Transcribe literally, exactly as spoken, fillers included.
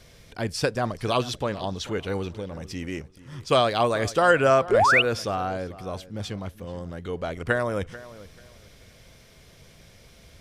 I'd set down my, because I was just playing on the Switch. I wasn't playing on my T V. So I, like, I was like, I started it up and I set it aside because I was messing with my phone. And I go back. And apparently, like,